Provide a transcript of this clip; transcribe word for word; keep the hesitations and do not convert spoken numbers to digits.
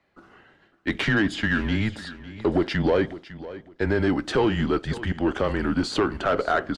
It curates to your needs of what you like, and then it would tell you that these people are coming or this certain type of act is